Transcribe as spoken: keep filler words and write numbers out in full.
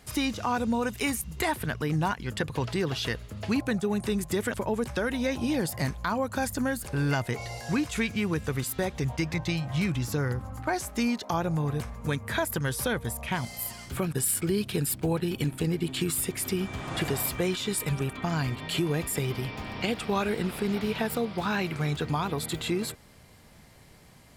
Siege Automotive is definitely not your typical dealership. We've been doing things different for over thirty-eight years, and our customers love it. We treat you with the respect and dignity you deserve. Prestige Automotive, when customer service counts. From the sleek and sporty Infiniti Q sixty to the spacious and refined Q X eighty, Edgewater Infiniti has a wide range of models to choose from.